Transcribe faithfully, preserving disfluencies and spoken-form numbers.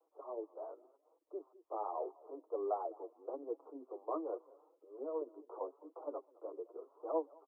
Titan, this vow takes the life of many a chief among us merely because you cannot spend it yourself.